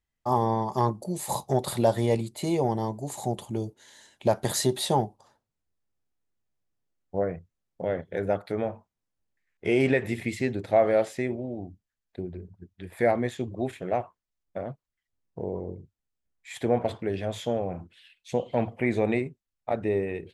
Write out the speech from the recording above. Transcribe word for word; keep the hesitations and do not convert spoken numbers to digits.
un, un gouffre entre la réalité, on a un gouffre entre le, la perception. Oui, oui, exactement. Et il est difficile de traverser ou de, de, de- de fermer ce gouffre-là, hein, euh, justement parce que les gens sont, sont emprisonnés à des,